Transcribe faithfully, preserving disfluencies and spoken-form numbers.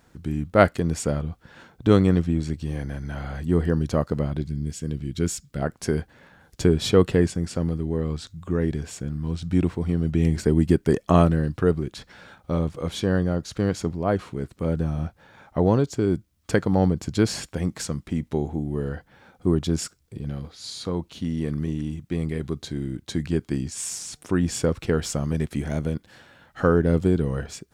be back in the saddle doing interviews again, and uh, you'll hear me talk about it in this interview. Just back to to showcasing some of the world's greatest and most beautiful human beings that we get the honor and privilege of of sharing our experience of life with. But uh, I wanted to take a moment to just thank some people who were who were just, you know, so key in me being able to to get the free self-care summit. If you haven't heard of it or